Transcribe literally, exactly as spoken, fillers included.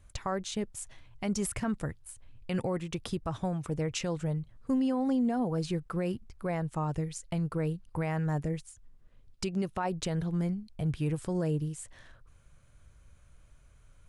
hardships, and discomforts in order to keep a home for their children, whom you only know as your great-grandfathers and great-grandmothers, dignified gentlemen and beautiful ladies